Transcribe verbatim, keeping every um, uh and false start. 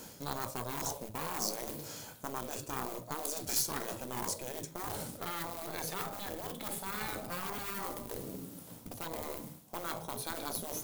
naar een verwachte basis, wenn man sich dann an die Säule hinausgeht. Ähm, es hat eine gut gefallen, aber von hundert Prozent hast du